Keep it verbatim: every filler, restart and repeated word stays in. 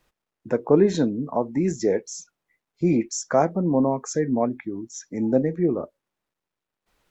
The collision of these jets heats carbon monoxide molecules in the nebula.